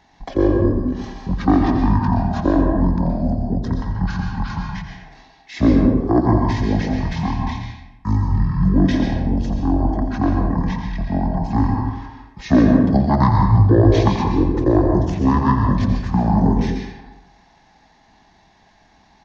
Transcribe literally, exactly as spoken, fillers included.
which has major environmental or condition issues. So having a source of these things in the U S and North America generally is a very good thing. So permitting the bombs takes a long time, and claiming those materials